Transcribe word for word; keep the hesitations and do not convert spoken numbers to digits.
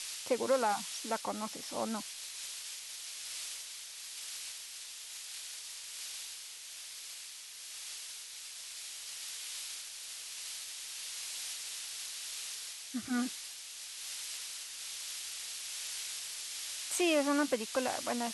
Seguro la, la conoces o no. Ujú. Sí, es una película, bueno,